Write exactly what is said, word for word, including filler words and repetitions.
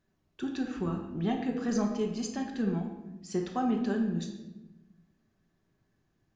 Toutefois, bien que présentées distinctement, ces trois méthodes ne